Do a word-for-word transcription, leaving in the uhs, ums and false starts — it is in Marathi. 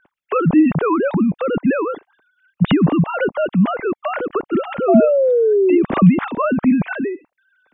परदेश दौऱ्याहून परतल्यावर जेव्हा भारतात माझं पारपत्र हरवलं तेव्हा मी हवालदिल झाले.